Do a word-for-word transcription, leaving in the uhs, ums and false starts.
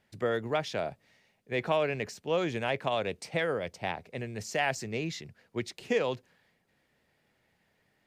Russia. They call it an explosion. I call it a terror attack and an assassination, which killed